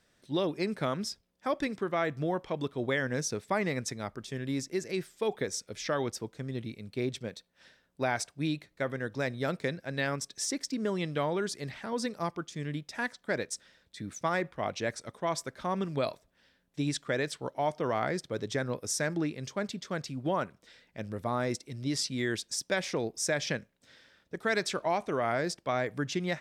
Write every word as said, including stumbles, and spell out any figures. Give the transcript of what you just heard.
Low incomes. Helping provide more public awareness of financing opportunities is a focus of Charlottesville community engagement. Last week, Governor Glenn Youngkin announced sixty million dollars in housing opportunity tax credits to five projects across the Commonwealth. These credits were authorized by the General Assembly in twenty twenty-one and revised in this year's special session. The credits are authorized by Virginia